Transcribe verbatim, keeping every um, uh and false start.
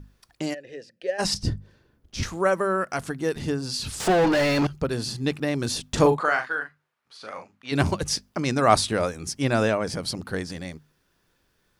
and his guest, Trevor, I forget his full name, but his nickname is Toe Cracker. So, you know, it's, I mean, they're Australians. You know, they always have some crazy name.